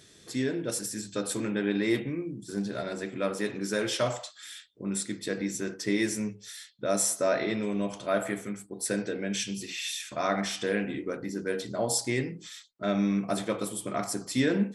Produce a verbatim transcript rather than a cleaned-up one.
Das ist die Situation, in der wir leben. Wir sind in einer säkularisierten Gesellschaft und es gibt ja diese Thesen, dass da eh nur noch drei, vier, fünf Prozent der Menschen sich Fragen stellen, die über diese Welt hinausgehen. Also ich glaube, das muss man akzeptieren.